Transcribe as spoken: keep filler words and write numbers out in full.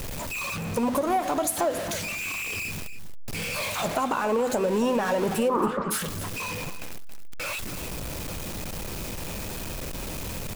المكرونه يعتبر استوت، حطها بقى على مية وتمانين على ميتين.